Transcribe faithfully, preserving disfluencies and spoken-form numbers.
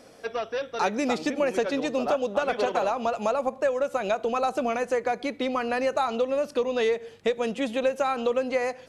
अगदी निश्चितपणे सचिनजी तुमचा मुद्दा लक्षात आला. मला फक्त एवढं सांगा, तुम्हाला असं म्हणायचं आहे का की टीम अण्णांनी आता आंदोलनच करू नये, हे पंचवीस जुलैचं आंदोलन जे आहे